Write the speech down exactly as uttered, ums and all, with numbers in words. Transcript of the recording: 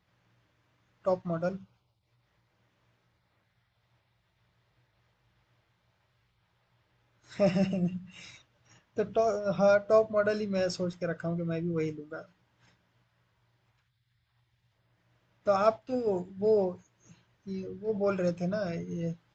Top model, तो top, हाँ top model ही मैं सोच के रखा हूँ कि मैं भी वही लूंगा। तो आप तो वो ये वो बोल रहे थे ना, ये